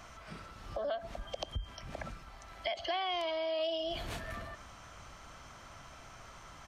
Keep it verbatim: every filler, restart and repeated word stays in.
Uh-huh. Let's play!